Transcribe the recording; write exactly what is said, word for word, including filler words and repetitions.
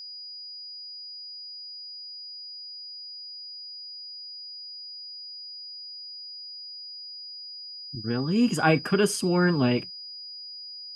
Really? Because I could have sworn like